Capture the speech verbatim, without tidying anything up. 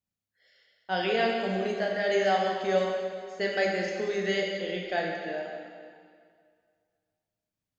Agian komunitateari dagokio zenbait eskubide egikaritzea.